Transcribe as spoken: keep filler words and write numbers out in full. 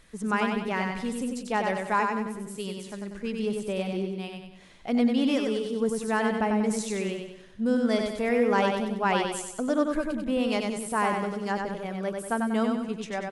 His mind began piecing together fragments and scenes from the previous day and evening, and immediately he was surrounded by mystery, moonlit, fairy-like and white, a little crooked being at his side looking up at him like some gnome creature